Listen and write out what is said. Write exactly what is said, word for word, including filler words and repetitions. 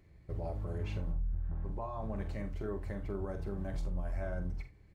of operation. The bomb, when it came through, came through right through next to my head.